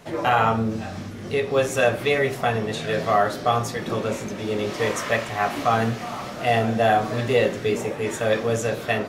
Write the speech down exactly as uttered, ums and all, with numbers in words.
Um, it was a very fun initiative. Our sponsor told us at the beginning to expect to have fun, and uh, we did, basically. So it was a fantastic